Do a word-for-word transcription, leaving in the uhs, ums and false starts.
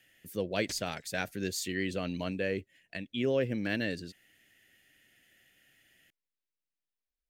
the White Sox after this series on Monday, and Eloy Jimenez is